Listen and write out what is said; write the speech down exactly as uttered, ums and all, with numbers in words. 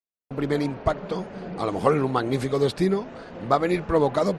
primer impacto, a lo mejor en un magnífico destino, va a venir provocado